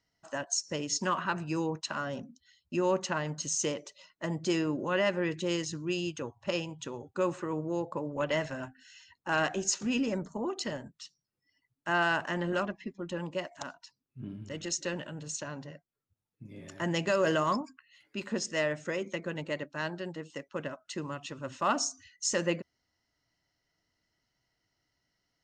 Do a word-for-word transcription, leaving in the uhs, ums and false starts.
that space, not have your time, your time to sit and do whatever it is, read or paint or go for a walk or whatever. Uh, it's really important. Uh, and a lot of people don't get that. Mm. They just don't understand it. Yeah. And they go along because they're afraid they're going to get abandoned if they put up too much of a fuss. So they go